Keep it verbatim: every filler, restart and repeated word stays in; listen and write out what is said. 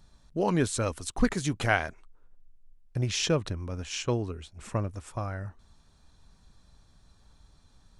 Warm yourself as quick as you can." And he shoved him by the shoulders in front of the fire.